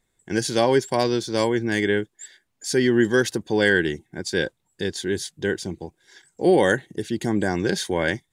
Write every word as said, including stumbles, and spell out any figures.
And this is always positive, this is always negative. So you reverse the polarity. That's it. It's, it's dirt simple. Or if you come down this way,